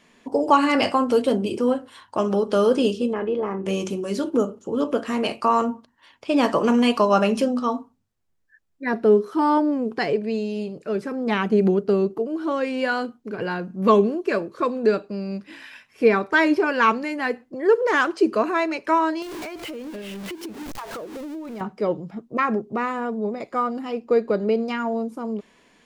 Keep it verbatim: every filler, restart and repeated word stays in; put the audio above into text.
Cũng có hai mẹ con tớ chuẩn bị thôi. Còn bố tớ thì khi nào đi làm về thì mới giúp được, phụ giúp được hai mẹ con. Thế nhà cậu năm nay có gói bánh chưng không? Nhà tớ không, tại vì ở trong nhà thì bố tớ cũng hơi ờ, gọi là vống, kiểu không được ừ, khéo tay cho lắm, nên là lúc nào cũng chỉ có hai mẹ con ý. Ê, thế thế chính là nhà cậu cũng vui nhỉ, kiểu ba bố ba bố mẹ con hay quây quần bên nhau xong